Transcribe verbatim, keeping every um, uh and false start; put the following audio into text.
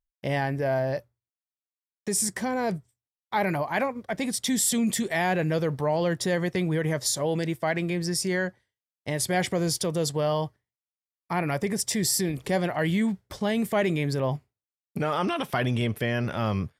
And uh, this is kind of, I don't know. I don't, I think it's too soon to add another brawler to everything. We already have so many fighting games this year, and Smash Brothers still does well. I don't know. I think it's too soon. Kevin, are you playing fighting games at all? No, I'm not a fighting game fan. Um,